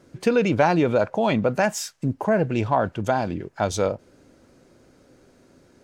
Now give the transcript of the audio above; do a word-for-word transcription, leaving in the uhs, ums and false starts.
utility value of that coin, but that's incredibly hard to value as a